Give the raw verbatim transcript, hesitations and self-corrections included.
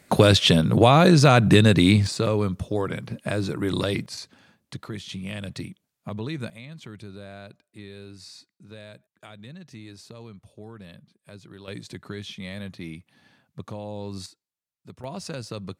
Question: why is identity so important as it relates to Christianity? I believe the answer to that is that identity is so important as it relates to Christianity because the process of